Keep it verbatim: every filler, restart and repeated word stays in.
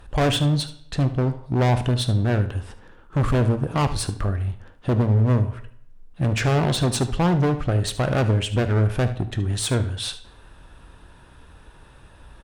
Parsons, Temple, Loftus, and Meredith, who favored the opposite party, had been removed, and Charles had supplied their place by others better affected to his service.